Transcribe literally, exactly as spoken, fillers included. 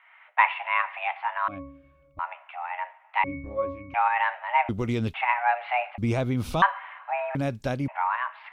smashing out for you tonight. I'm enjoying them. Daddy boys enjoying them, and everybody in the chat room seems to be having fun. We had Daddy.